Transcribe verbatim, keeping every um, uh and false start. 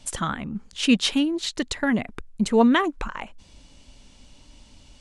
This time, she changed the turnip into a magpie.